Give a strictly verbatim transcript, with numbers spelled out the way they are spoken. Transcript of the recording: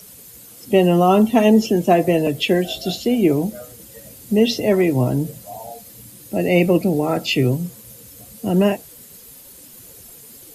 It's been a long time since I've been at church to see you. Miss everyone, but able to watch you. I'm not